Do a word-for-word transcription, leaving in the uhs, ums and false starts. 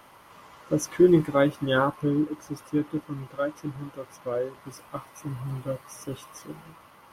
Das Königreich Neapel existierte von dreizehnhundertzwei bis achtzehnhundertsechzehn.